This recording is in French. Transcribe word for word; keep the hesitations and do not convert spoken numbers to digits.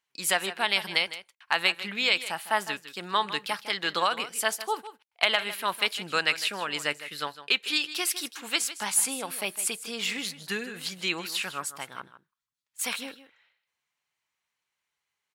Ils avaient pas l'air nets. Avec lui, avec sa face de membre de cartel de drogue, ça se trouve, elle avait fait en fait une bonne action en les accusant. Et puis, qu'est-ce qui pouvait se passer en fait? C'était juste deux vidéos sur Instagram. Sérieux?